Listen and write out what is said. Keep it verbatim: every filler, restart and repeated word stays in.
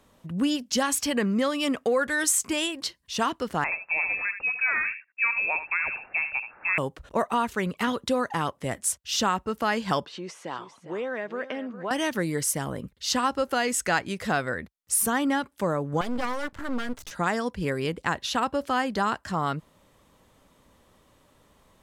We just hit a million orders stage? Shopify or offering outdoor outfits. Shopify helps you sell wherever, wherever and whatever you're selling. Shopify's got you covered. Sign up for a one dollar per month trial period at shopify dot com.